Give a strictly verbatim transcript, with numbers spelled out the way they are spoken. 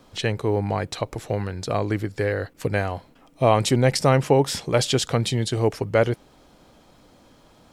Lomachenko my top performance. I'll leave it there for now. Uh, until next time, folks, let's just continue to hope for better.